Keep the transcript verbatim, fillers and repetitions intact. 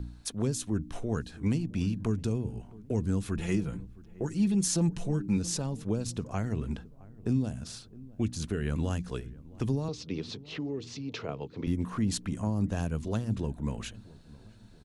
Its westward port may be Bordeaux or Milford Haven, or even some port in the southwest of Ireland, unless, which is very unlikely, the velocity of secure sea travel can be increased beyond that of land locomotion.